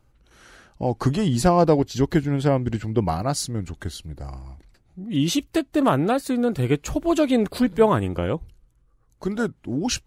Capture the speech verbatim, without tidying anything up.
어, 그게 이상하다고 지적해주는 사람들이 좀 더 많았으면 좋겠습니다. 이십 대 때 만날 수 있는 되게 초보적인 쿨병 아닌가요? 근데 오십